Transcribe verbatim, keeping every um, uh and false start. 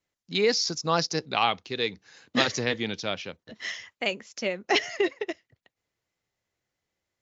Yes, it's nice to. No, I'm kidding. Nice to have you, Natasha. Thanks, Tim.